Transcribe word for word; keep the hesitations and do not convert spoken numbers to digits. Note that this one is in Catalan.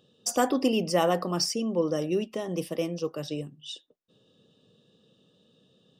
Ha estat utilitzada com a símbol de lluita en diferents ocasions.